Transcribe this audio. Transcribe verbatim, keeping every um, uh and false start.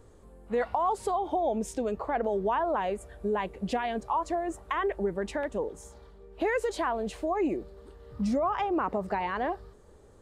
They're also homes to incredible wildlife like giant otters and river turtles. Here's a challenge for you. Draw a map of Guyana,